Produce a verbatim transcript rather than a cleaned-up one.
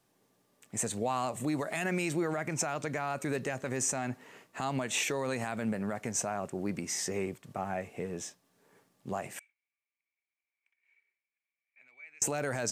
He says, while if we were enemies, we were reconciled to God through the death of his son, how much surely having been reconciled will we be saved by his life? And the way this letter has